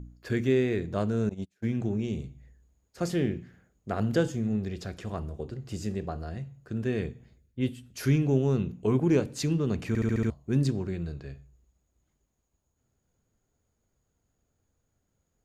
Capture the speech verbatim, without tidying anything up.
되게 나는 이 주인공이 사실 남자 주인공들이 잘 기억 안 나거든? 디즈니 만화에. 근데 이 주- 주인공은 얼굴이 지금도 난 기억이 나. 왠지 모르겠는데.